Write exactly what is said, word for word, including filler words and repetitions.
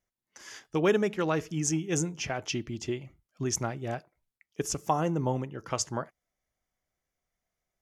The way to make your life easy isn't ChatGPT, at least not yet. It's to find the moment your customer